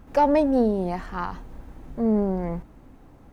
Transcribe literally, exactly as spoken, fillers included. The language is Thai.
ก็ไม่มีอะค่ะอืม